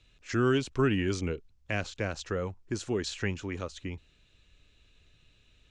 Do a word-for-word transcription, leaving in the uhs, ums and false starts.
Sure is pretty, isn't it? Asked Astro, his voice strangely husky.